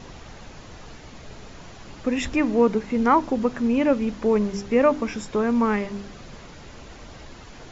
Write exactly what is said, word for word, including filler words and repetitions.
Прыжки в воду. Финал Кубок мира в Японии с первого по шестое мая.